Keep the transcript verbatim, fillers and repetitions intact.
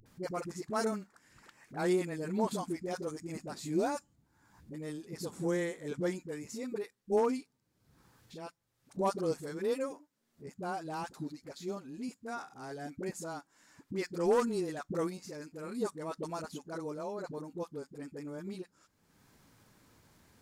que participaron ahí en el hermoso anfiteatro que tiene esta ciudad. En el, eso fue el veinte de diciembre. Hoy, ya cuatro de febrero, está la adjudicación lista a la empresa Pietroboni de la provincia de Entre Ríos, que va a tomar a su cargo la obra por un costo de treinta y nueve mil